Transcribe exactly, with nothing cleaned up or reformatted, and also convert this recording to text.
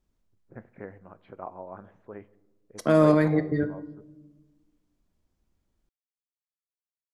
Very much at all, honestly. It's oh, I hear you.